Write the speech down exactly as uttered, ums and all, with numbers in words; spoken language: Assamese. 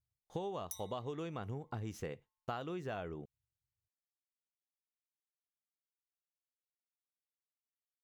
সৌৱা সবাহলৈ মানুহ আহিছে, তালৈ যা আৰু